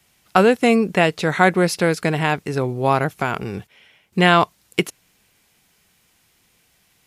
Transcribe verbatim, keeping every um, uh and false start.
Other thing that your hardware store is going to have is a water fountain. Now, it's